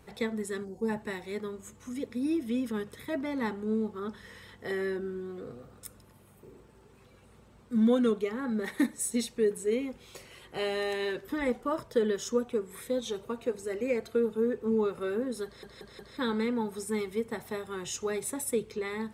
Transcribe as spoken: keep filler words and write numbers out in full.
La carte des amoureux apparaît. Donc, vous pourriez vivre un très bel amour, hein, euh, monogame, si je peux dire. Euh, peu importe le choix que vous faites, je crois que vous allez être heureux ou heureuse. Quand même, on vous invite à faire un choix et ça, c'est clair.